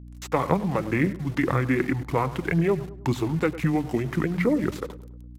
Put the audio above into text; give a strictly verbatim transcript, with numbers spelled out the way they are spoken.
Start on Monday with the idea implanted in your bosom that you are going to enjoy yourself.